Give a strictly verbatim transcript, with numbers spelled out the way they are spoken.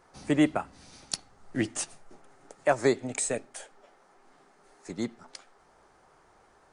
Philippe. huit. Hervé. Nick sept. Philippe.